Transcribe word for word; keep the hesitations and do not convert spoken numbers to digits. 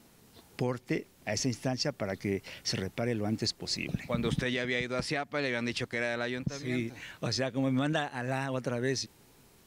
porte a esa instancia para que se repare lo antes posible. Cuando usted ya había ido a Ciapa, le habían dicho que era del ayuntamiento. Sí, o sea, como me manda Alá otra vez.